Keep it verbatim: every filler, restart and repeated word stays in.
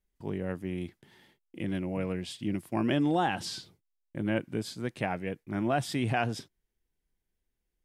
Pulley-R V in an Oilers uniform, unless, and that this is the caveat, unless he has